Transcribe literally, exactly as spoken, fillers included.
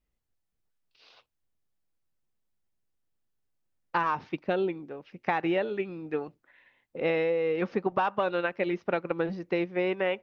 Ah, fica lindo, ficaria lindo. É, eu fico babando naqueles programas de T V, né?